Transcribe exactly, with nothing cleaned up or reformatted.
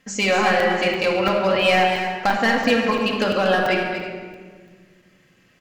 Si vas a decir que uno podía pasarse un poquito con la película.